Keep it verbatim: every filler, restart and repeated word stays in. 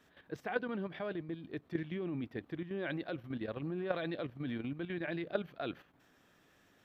استعادوا منهم حوالي مل... تريليون ومئتين. تريليون يعني ألف مليار، المليار يعني ألف مليون، المليون يعني ألف ألف.